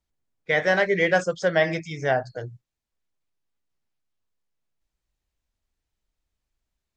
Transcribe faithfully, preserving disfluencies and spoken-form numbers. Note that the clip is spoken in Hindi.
कहते हैं ना कि डेटा सबसे महंगी चीज है आजकल।